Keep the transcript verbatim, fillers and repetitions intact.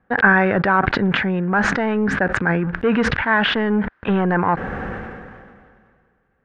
I adopt and train Mustangs. That's my biggest passion. And I'm also